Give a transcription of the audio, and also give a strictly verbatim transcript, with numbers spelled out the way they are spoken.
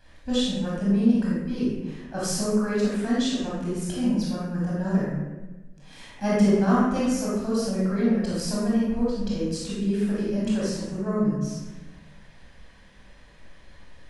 Question what the meaning could be of so great a friendship of these kings one with another. And did not think so close an agreement of so many potentates to be for the interest of the Romans.